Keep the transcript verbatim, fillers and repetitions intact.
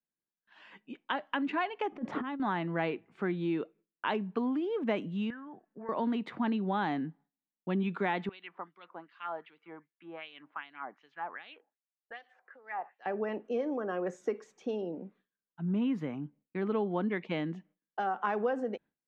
I, I'm trying to get the timeline right for you. I believe that you were only twenty-one when you graduated from Brooklyn College with your B A in Fine Arts. Is that right? That's correct. I went in when I was sixteen. Amazing. You're a little wonderkind. Uh, I was an